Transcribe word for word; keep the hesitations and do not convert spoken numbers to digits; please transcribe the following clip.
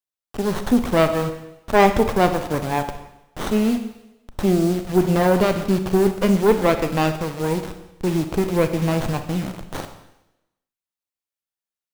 She was too clever, far too clever for that. She, he, would know that he could and would recognize her voice, but he could recognize nothing else.